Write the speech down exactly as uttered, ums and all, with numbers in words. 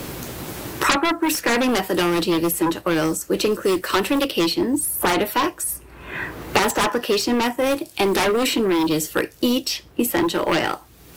Proper prescribing methodology of essential oils, which include contraindications, side effects, best application method, and dilution ranges for each essential oil.